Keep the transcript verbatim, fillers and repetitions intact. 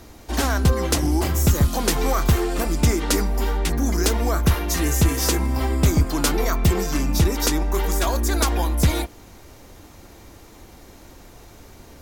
Can me wood, say, come me one, let me get them. The boo remua, chasing. A punania penny in chilling, because out in a bonty.